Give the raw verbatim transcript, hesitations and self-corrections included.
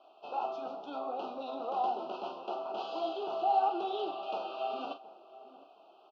that you're doing me wrong. When you tell me